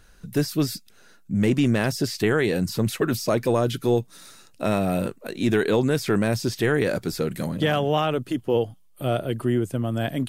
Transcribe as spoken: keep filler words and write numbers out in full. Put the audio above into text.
This was maybe mass hysteria and some sort of psychological uh, either illness or mass hysteria episode going yeah, on. Yeah, a lot of people uh, agree with him on that. And